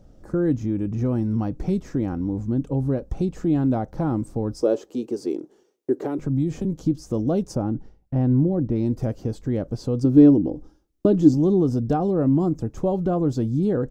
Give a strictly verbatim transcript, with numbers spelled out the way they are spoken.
encourage you to join my Patreon movement over at patreon.com forward slash geekazine. Your contribution keeps the lights on and more Day in Tech History episodes available. Pledge as little as a dollar a month or twelve dollars a year,